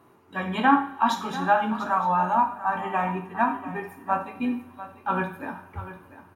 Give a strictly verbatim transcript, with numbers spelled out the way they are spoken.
Gainera, askoz eraginkorragoa da harrera egitera beltz batekin agertzea.